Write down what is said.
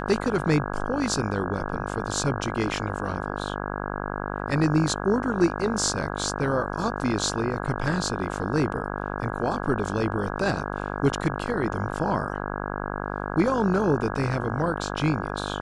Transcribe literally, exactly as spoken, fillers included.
They could have made poison their weapon for the subjugation of rivals. And in these orderly insects, there are obviously a capacity for labor, and cooperative labor at that, which could carry them far. We all know that they have a Marx genius,